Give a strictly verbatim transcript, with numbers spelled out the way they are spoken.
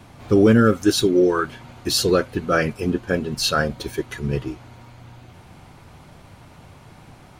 The winner of this award is selected by an independent scientific committee.